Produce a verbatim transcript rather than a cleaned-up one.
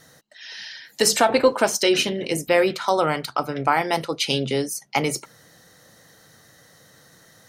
This tropical crustacean is very tolerant of environmental changes and is